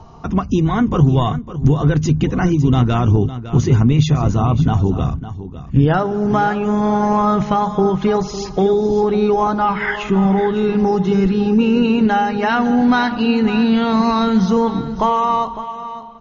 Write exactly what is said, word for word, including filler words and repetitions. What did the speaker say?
आत्मा ईमान पर हुआ, वो अगरचे कितना ही गुनाहगार हो, उसे हमेशा अजाब ना होगा। यौमा युनफ़ख़ु फ़िस्सूरि व नहशुरुल मुजरिमीना यौमइज़िन ज़ुर्क़ा।